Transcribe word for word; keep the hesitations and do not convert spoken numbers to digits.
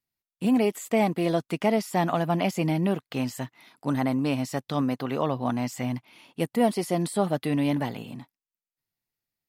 Ingrid Steen piilotti kädessään olevan esineen nyrkkiinsä, kun hänen miehensä Tommi tuli olohuoneeseen ja työnsi sen sohvatyynyjen väliin.